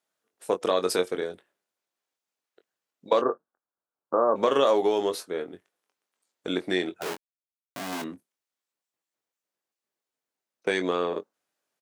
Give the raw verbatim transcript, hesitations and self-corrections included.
فترة اقعد اسافر يعني. بره. اه بره او جوه مصر يعني. الاتنين الحقيقة. مم. طيب ما